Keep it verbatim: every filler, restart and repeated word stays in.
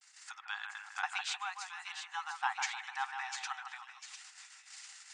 For the better. I think she works in another factory, but down there's trying to build it.